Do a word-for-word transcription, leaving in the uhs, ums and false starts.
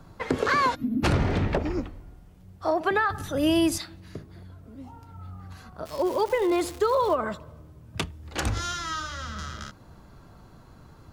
Open up, please. Open this door.